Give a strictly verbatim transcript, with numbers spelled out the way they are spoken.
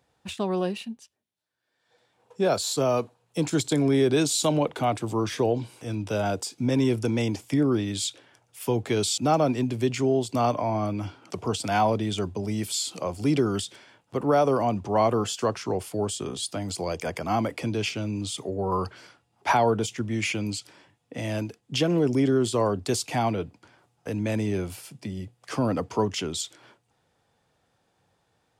international relations? Yes. Uh, interestingly, it is somewhat controversial in that many of the main theories focus not on individuals, not on the personalities or beliefs of leaders, but rather on broader structural forces, things like economic conditions or power distributions. And generally, leaders are discounted in many of the current approaches.